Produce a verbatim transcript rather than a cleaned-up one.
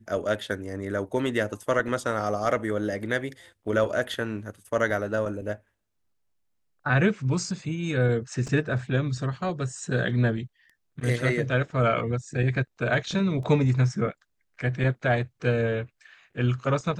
او اكشن؟ يعني لو كوميدي هتتفرج مثلا على عربي ولا اجنبي؟ ولو اكشن هتتفرج على ده ولا ده؟ عارف، بص في آه، سلسلة أفلام بصراحة بس آه، أجنبي. ايه مش عارف هي؟ أنت عارفها ولا لأ، بس هي كانت أكشن وكوميدي في نفس الوقت. كانت هي بتاعت آه، القراصنة